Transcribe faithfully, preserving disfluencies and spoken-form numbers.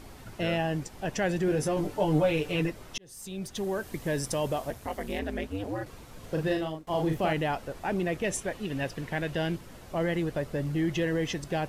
and uh, tries to do it his own, own way, and it just seems to work because it's all about like propaganda making it work. But then all, all we find out that, I mean, I guess that even that's been kind of done already with like the new generation's got